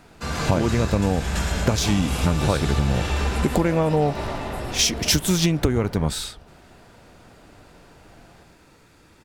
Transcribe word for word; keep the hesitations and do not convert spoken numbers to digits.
はい、扇形の出汁なんですけれども、はい、でこれがあの出陣と言われてます。